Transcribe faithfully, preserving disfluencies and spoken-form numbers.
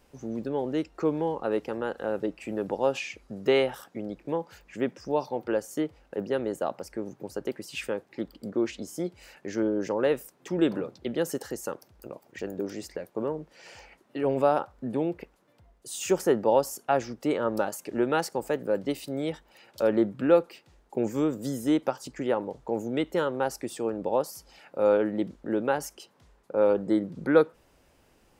vous vous demandez comment, avec, un, avec une broche d'air uniquement, je vais pouvoir remplacer eh bien, mes arbres. Parce que vous constatez que si je fais un clic gauche ici, j'enlève tous les blocs. Eh bien, c'est très simple. Alors, j'aide juste la commande. Et on va donc, sur cette brosse, ajouter un masque. Le masque, en fait, va définir euh, les blocs qu'on veut viser particulièrement. Quand vous mettez un masque sur une brosse, euh, les, le masque euh, des blocs